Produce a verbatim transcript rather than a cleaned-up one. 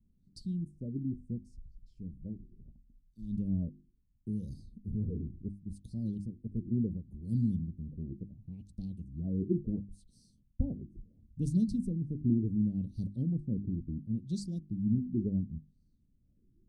nineteen seventy-six Chevrolet. And, uh, ugh, oh, this, this car looks like it's like kind of a gremlin looking car. It's like a hatchback, it's yellow, it's gross. But this nineteen seventy-six magazine ad had almost no copy, and it just let the unique design